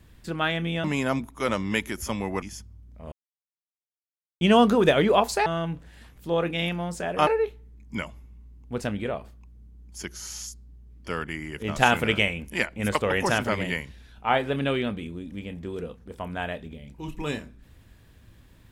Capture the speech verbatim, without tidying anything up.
to Miami? Um? I mean, I'm gonna make it somewhere with these. Oh. You know, I'm good with that. Are you off Saturday? Um, Florida game on Saturday? Uh, no. What time you get off? Six thirty. In time for the game. Yeah. In a story. In time for the game. All right, let me know where you're gonna be. We we can do it up if I'm not at the game. Who's playing?